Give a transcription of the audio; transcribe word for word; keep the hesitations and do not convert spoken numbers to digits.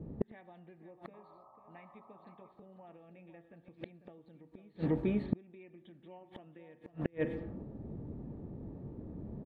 which have one hundred workers, ninety percent of whom are earning less than fifteen thousand rupees, rupees will be able to draw from their, from their